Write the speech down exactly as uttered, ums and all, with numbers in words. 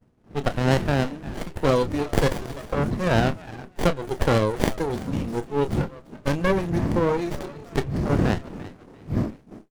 But I had twelve years of hair, some of the curls filled me with water, and knowing before easily fixed her neck.